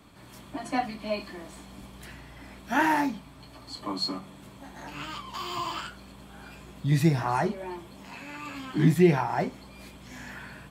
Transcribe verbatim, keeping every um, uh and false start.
That's gotta be paid, Chris. Hi. Suppose so. You say hi? You say hi?